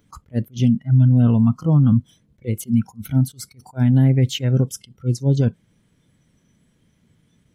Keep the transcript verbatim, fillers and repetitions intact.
predvođen Emmanuelom Macronom, predsjednikom Francuske koja je najveći evropski proizvođač